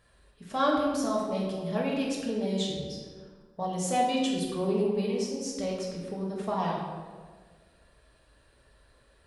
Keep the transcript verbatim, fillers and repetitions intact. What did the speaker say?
He found himself making hurried explanations while a savage was broiling venison steaks before the fire.